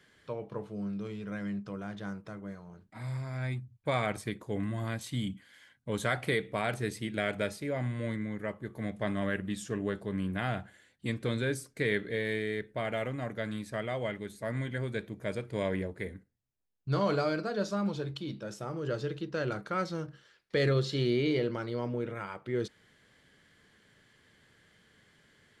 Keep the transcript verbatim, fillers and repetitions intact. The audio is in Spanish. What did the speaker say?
todo profundo y reventó la llanta, weón. Ay, parce, ¿cómo así? O sea que, parce, sí, la verdad sí iba muy, muy rápido como para no haber visto el hueco ni nada. Y entonces, ¿qué? Eh, ¿pararon a organizarla o algo? ¿Están muy lejos de tu casa todavía o qué? No, la verdad ya estábamos cerquita, estábamos ya cerquita de la casa, pero sí, el man iba muy rápido.